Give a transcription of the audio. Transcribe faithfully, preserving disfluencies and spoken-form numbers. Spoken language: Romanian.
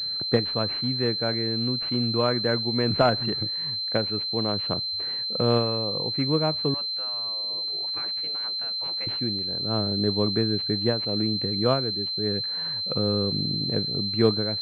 persuasive care nu țin doar de argumentație, ca să spun așa. O figură absolut fascinantă, confesiunile. Da? Ne vorbesc despre viața lui interioară, despre uh, biografia